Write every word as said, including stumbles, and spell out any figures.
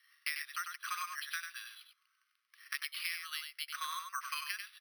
and it starts to cloud your senses, and you can't really be calm or focused.